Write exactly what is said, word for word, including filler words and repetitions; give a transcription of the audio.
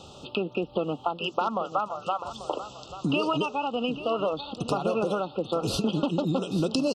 Que, que esto no está ni... Vamos, vamos, vamos. Qué buena cara tenéis todos, claro, para las horas que son. No, no, tiene,